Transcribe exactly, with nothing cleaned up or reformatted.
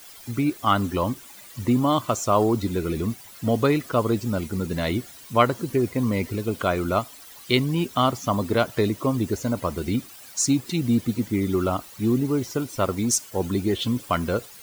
B Anglong, Dima Hasao ജില്ലകളിലും mobile coverage നൽകുന്നതിനായി വടക്ക് കിഴക്കൻ മേഖലകൾക്കായുള്ള എൻ ഇ ആർ സമഗ്ര ടെലികോം വികസന പദ്ധതി സി ടി ഡി പിക്ക് കീഴിലുള്ള യൂണിവേഴ്സൽ സർവീസ് ഒബ്ലിഗേഷൻ ഫണ്ട്